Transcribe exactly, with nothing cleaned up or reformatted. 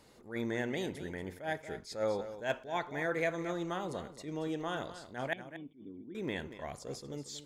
Reman means remanufactured. So that block may already have a million miles on it, two million miles. Now it has been through the reman process and then